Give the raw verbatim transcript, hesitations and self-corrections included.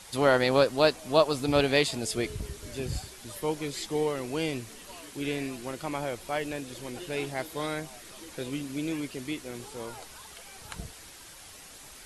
Where I mean, what what what was the motivation this week? Just just focus, score, and win. We didn't want to come out here fighting. Nothing. Just want to play, have fun, because we we knew we can beat them. So.